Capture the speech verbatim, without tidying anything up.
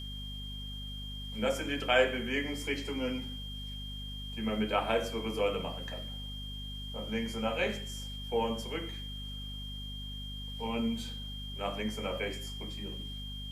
Und das sind die drei Bewegungsrichtungen, die man mit der Halswirbelsäule machen kann. Nach links und nach rechts, vor und zurück und nach links und nach rechts rotieren.